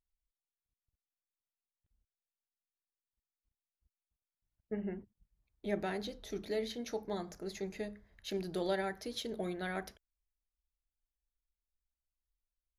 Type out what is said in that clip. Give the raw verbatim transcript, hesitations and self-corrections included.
Hı hı. Ya bence Türkler için çok mantıklı çünkü şimdi dolar arttığı için oyunlar artık